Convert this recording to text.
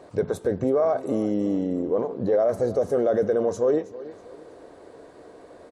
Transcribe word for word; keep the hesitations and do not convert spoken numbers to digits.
de perspectiva y bueno, llegar a esta situación en la que tenemos hoy